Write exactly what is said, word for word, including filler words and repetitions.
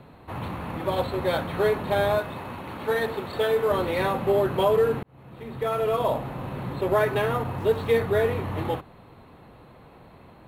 You've also got trim tabs, transom saver on the outboard motor. She's got it all. So right now, let's get ready and we'll